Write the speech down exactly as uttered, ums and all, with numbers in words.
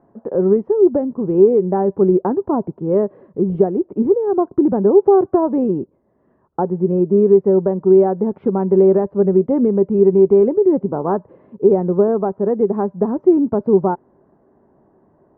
Reserve බැංකුවේ ණයපොලි අනුපාතිකය යලිත් ඉහළ යාමක් පිළිබඳව වාර්තා වෙයි. අද දිනේදී රිසර්ව් බැංකුවේ අධ්‍යක්ෂ මණ්ඩලයේ රැස්වන විට මෙම තීරණයට එළඹෙනු ඇති බවත් ඒ අනුව වසර දෙදහස් දහසෙන් පසු